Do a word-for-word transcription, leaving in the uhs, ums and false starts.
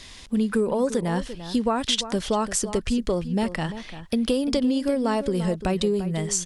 When he grew old enough, he watched the flocks of the people of Mecca and gained a meager livelihood by doing this.